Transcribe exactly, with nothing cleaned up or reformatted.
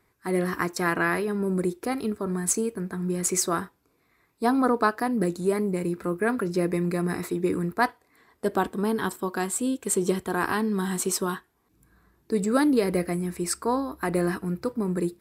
adalah acara yang memberikan informasi tentang beasiswa, yang merupakan bagian dari program kerja BEM Gama F I B Unpad, Departemen Advokasi Kesejahteraan Mahasiswa. Tujuan diadakannya Visco adalah untuk memberikan